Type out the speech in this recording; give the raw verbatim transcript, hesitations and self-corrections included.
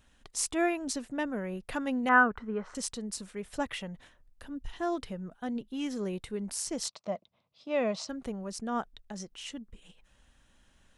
Stirrings of memory, coming now to the assistance of reflection, compelled him uneasily to insist that here something was not as it should be.